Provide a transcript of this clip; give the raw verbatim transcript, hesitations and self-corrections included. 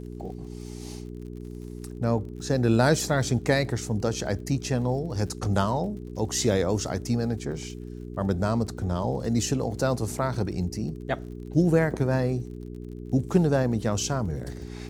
Nou zijn de luisteraars en kijkers van Dutch I T Channel, het kanaal, ook C I O's, I T-managers, maar met name het kanaal. En die zullen ongetwijfeld een vraag hebben, Inti. Ja. Hoe werken wij, hoe kunnen wij met jou samenwerken?